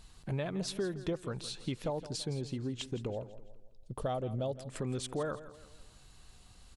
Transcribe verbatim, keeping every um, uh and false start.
An atmospheric difference he felt as soon as he reached the door. The crowd had melted from the square.